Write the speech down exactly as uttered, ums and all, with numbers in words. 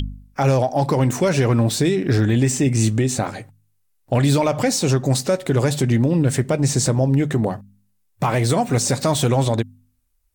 Alors, encore une fois, j'ai renoncé, je l'ai laissé exhiber sa raie. En lisant la presse, je constate que le reste du monde ne fait pas nécessairement mieux que moi. Par exemple, certains se lancent dans des